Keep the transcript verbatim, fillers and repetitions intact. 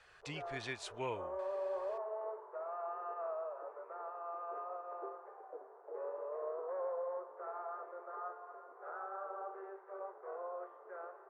Deep is its woe.